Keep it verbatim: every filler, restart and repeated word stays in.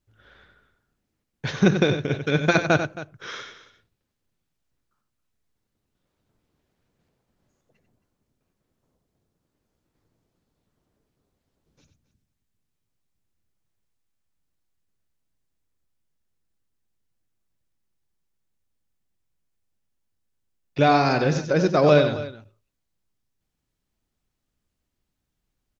Claro, ese, está- ese está bueno.